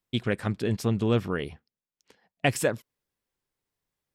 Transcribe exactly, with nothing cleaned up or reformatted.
when it comes to insulin delivery, except